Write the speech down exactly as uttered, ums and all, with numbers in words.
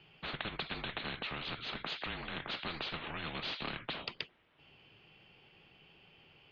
Second indicator is it's extremely expensive real estate.